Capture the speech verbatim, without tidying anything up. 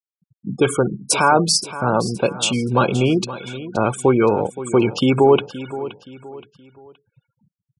different tabs um, that you might need uh, for your for your keyboard.